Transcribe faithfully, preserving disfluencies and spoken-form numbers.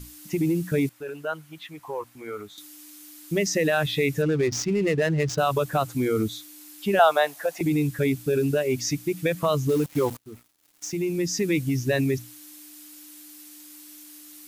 T V'nin kayıtlarından hiç mi korkmuyoruz? Mesela şeytanı ve sini neden hesaba katmıyoruz? Kiramen Katibinin kayıtlarında eksiklik ve fazlalık yoktur. Silinmesi ve gizlenmesi